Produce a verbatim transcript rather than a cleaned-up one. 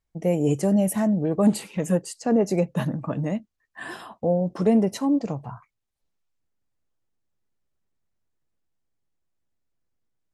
근데 예전에 산 물건 중에서 추천해 주겠다는 거네. 어, 브랜드 처음 들어봐.